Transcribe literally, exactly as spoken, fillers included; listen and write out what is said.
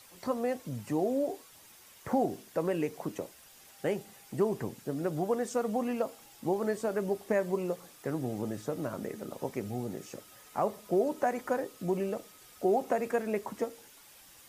प्रथमे जोठू तुम लिखुच नहीं जोठू भुवनेश्वर बुलिल भुवनेश्वर बुक फेयर बुलिल तेणु भुवनेश्वर ना देदेल ओके भुवनेश्वर आउ कौ तारिख बुलिल कौ तारिख लिखुच